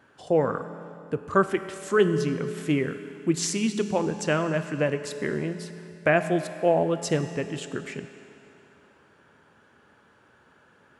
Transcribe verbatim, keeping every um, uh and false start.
Horror, the perfect frenzy of fear, which seized upon the town after that experience, baffles all attempt at description.